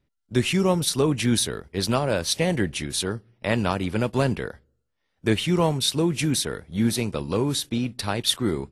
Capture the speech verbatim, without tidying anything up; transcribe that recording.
The Hurom Slow Juicer is not a standard juicer and not even a blender. The Hurom Slow Juicer, using the low-speed type screw,